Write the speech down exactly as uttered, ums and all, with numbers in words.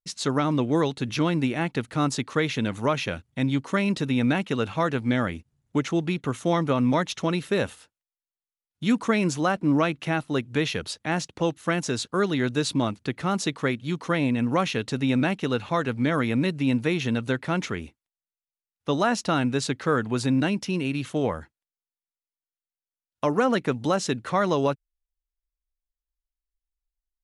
around the world to join the active consecration of Russia and Ukraine to the Immaculate Heart of Mary, which will be performed on March twenty-fifth. Ukraine's Latin Rite Catholic bishops asked Pope Francis earlier this month to consecrate Ukraine and Russia to the Immaculate Heart of Mary amid the invasion of their country. The last time this occurred was in nineteen eighty-four. A relic of Blessed Carlo